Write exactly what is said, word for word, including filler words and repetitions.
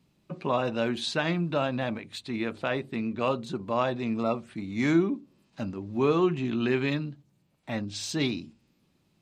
Apply those same dynamics to your faith in God's abiding love for you and the world you live in and see